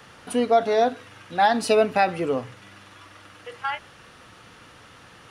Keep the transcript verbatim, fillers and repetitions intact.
We got here nine seven five zero.